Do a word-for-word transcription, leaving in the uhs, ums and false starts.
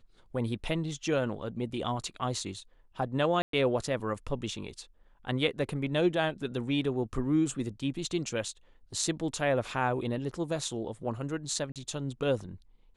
when he penned his journal amid the Arctic ices, had no idea whatever of publishing it, and yet there can be no doubt that the reader will peruse with the deepest interest the simple tale of how, in a little vessel of one hundred seventy tons burthen,